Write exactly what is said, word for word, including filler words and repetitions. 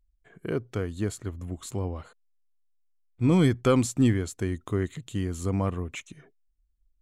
Это если в двух словах. Ну и там с невестой кое-какие заморочки.